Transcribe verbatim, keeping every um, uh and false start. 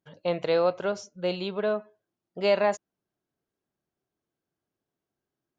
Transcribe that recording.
entre otros, del libro Guerra